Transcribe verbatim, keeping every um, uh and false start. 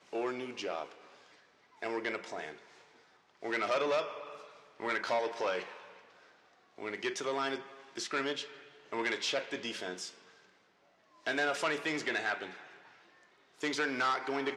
or new job, and we're going to plan. We're going to huddle up, and we're going to call a play. We're going to get to the line of the scrimmage, and we're going to check the defense. And then a funny thing's going to happen. Things are not going to